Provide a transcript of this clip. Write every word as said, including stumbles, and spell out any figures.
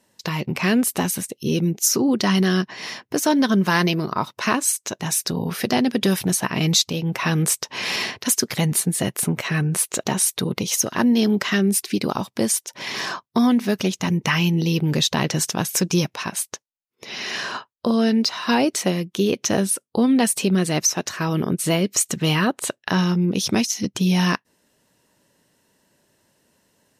gestalten kannst, dass es eben zu deiner besonderen Wahrnehmung auch passt, dass du für deine Bedürfnisse einstehen kannst, dass du Grenzen setzen kannst, dass du dich so annehmen kannst, wie du auch bist und wirklich dann dein Leben gestaltest, was zu dir passt. Und heute geht es um das Thema Selbstvertrauen und Selbstwert. Ähm, ich möchte dir